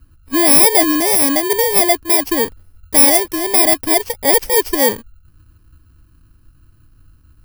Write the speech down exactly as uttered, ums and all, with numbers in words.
આ તમને આનંદની હાલતમાં છું, કારણ કે મારો ખર્ચ ઓછો છે.